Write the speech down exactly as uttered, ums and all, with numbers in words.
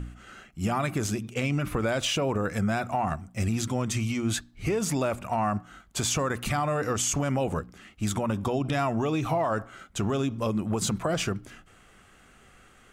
Yannick is aiming for that shoulder and that arm, and he's going to use his left arm to sort of counter it or swim over it. He's going to go down really hard to really, uh, with some pressure.